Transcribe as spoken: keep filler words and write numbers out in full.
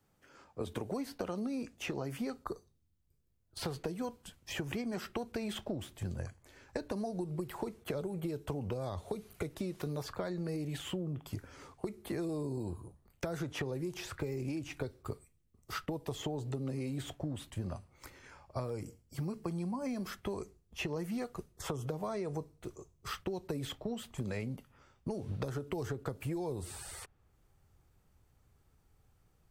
С другой стороны, человек создает все время что-то искусственное. Это могут быть хоть орудия труда, хоть какие-то наскальные рисунки, хоть э, та же человеческая речь, как что-то созданное искусственно. И мы понимаем, что человек, создавая вот что-то искусственное, ну, даже тоже копье с